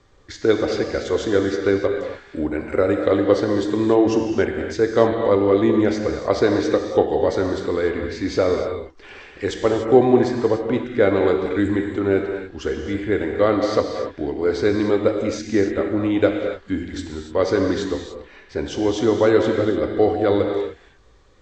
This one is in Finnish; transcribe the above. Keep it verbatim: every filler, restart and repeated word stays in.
Sosialisteilta sekä sosialisteilta uuden radikaalivasemmiston nousu merkitsee kamppailua linjasta ja asemista koko vasemmistoleirin sisällä. Espanjan kommunistit ovat pitkään olleet ryhmittyneet, usein vihreiden kanssa, puolueeseen nimeltä Izquierda Unida, yhdistynyt vasemmisto. Sen suosio vajosi välillä pohjalle,